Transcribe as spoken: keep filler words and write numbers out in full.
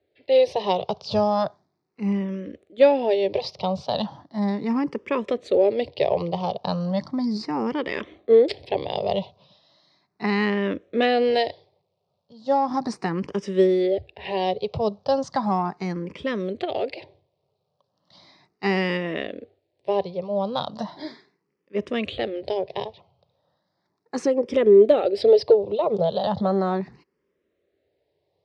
Det är ju så här att jag, ehm, jag har ju bröstcancer. Eh, jag har inte pratat så mycket om det här än, men jag kommer göra det Mm. framöver. Eh, men jag har bestämt att vi här i podden ska ha en klämdag eh, varje månad. Vet du vad en klämdag är? Alltså en klämdag som i skolan eller att man har...